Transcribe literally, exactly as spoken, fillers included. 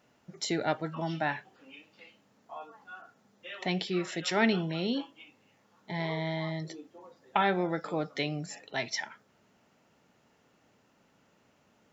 to Upward Wombat. Thank you for joining me, and I will record things later.